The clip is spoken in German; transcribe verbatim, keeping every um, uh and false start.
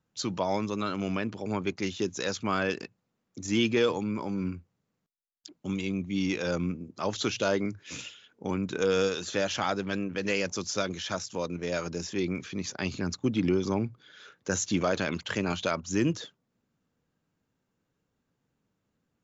zu bauen, sondern im Moment brauchen wir wirklich jetzt erstmal Säge, um, um, um irgendwie ähm, aufzusteigen. Und äh, es wäre schade, wenn, wenn der jetzt sozusagen geschasst worden wäre. Deswegen finde ich es eigentlich ganz gut, die Lösung, dass die weiter im Trainerstab sind.